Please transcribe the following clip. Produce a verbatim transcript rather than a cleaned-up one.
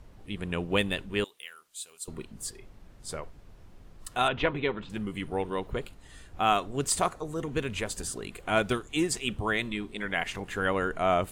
even know when that will air, so it's a wait and see. So, uh, jumping over to the movie world real quick, uh, let's talk a little bit of Justice League. Uh, there is a brand new international trailer uh,